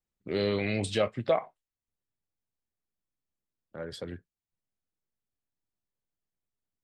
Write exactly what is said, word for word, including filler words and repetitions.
Euh, on se dit à plus tard. Allez, salut.